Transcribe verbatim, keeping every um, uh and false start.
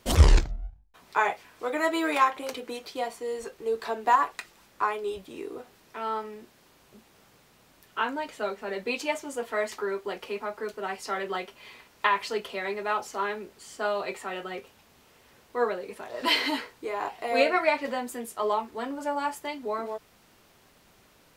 Alright, we're gonna be reacting to BTS's new comeback, I Need You. Um, I'm like so excited. B T S was the first group, like K-pop group, that I started like actually caring about, so I'm so excited. Like, we're really excited. Yeah. We haven't reacted to them since a long, when was our last thing? War? War.